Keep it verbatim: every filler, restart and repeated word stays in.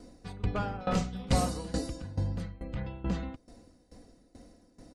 Goodbye tomorrow.